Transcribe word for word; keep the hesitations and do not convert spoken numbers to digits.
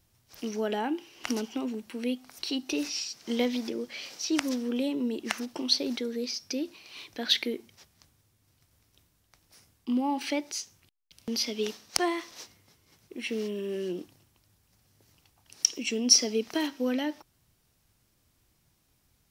Voilà, maintenant vous pouvez quitter la vidéo si vous voulez, mais je vous conseille de rester parce que moi en fait je ne savais pas, je, je ne savais pas, voilà.